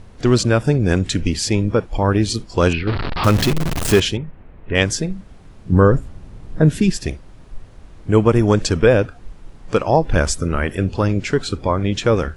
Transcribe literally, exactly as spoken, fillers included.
There was nothing then to be seen but parties of pleasure, hunting, fishing, dancing, mirth, and feasting. Nobody went to bed, but all passed the night in playing tricks upon each other.